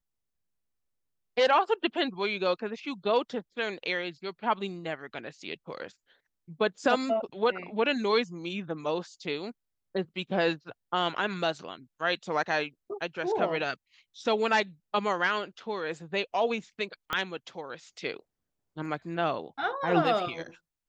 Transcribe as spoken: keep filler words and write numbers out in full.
It also depends where you go, because if you go to certain areas, you're probably never going to see a tourist. But some, what Okay. what annoys me the most too is because um I'm Muslim, right? So like I I dress covered Cool. up. So when I am around tourists, they always think I'm a tourist too. And I'm like, no, I live Oh, here.